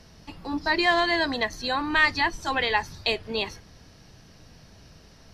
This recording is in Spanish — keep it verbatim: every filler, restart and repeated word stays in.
Un periodo de dominación maya sobre las etnias.